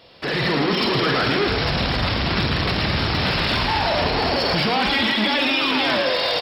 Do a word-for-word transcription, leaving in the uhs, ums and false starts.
Quer que eu lute contra a galinha? Joaquim de galinha!